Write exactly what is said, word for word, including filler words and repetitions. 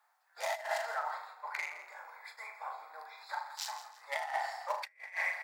Yeah. Good. I'm like, okay, you got with your state ball, you know she's got something. Yeah. Okay.